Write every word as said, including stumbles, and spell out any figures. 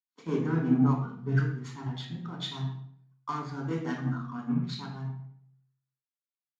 تعداد ناقم به روی سرش میپاشد، آزاده درون خانه میشود.